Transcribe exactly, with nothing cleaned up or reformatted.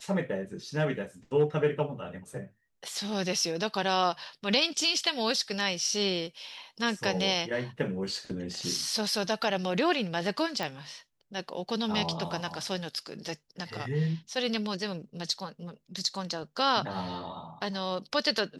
冷めたやつ、しなびたやつ、どう食べるかもなりません？そうですよ。だから、もうレンチンしても美味しくないし、なんかそう、ね、焼いても美味しくないし。そうそう、だからもう料理に混ぜ込んじゃいます。なんかお好み焼きとかなんかそういうああ、の作る、ぜなんか、へえ、それにもう全部ぶち込ん、ぶち込んじゃうか、ああ、の、ポテト、